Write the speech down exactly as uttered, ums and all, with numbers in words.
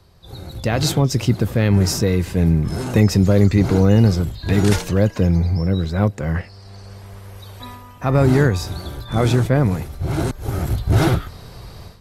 Dad just wants to keep the family safe and thinks inviting people in is a bigger threat than whatever's out there. How about yours? How's your family?